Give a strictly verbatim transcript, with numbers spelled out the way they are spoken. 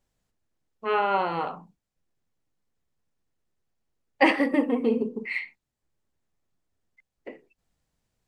हाँ।